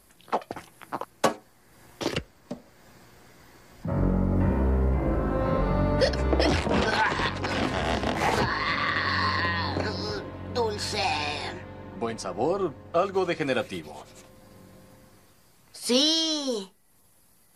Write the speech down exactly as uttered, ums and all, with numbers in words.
Dulce. Buen sabor, algo degenerativo. Sí.